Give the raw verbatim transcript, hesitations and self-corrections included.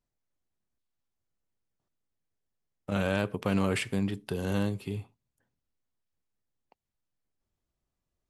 É, Papai Noel chegando de tanque.